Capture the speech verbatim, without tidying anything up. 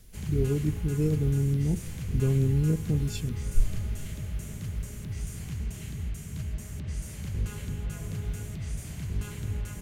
de redécouvrir le monument dans les meilleures conditions.